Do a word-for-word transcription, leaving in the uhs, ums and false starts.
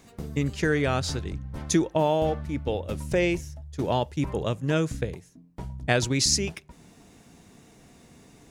in curiosity to all people of faith, to all people of no faith, as we seek